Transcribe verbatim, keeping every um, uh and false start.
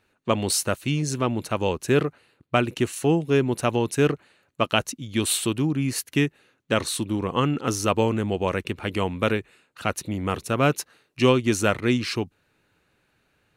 و مستفیض و متواتر، بلکه فوق متواتر و قطعی الصدوری است که در صدور آن از زبان مبارک پیامبر ختمی مرتبت جای ذره‌ای شب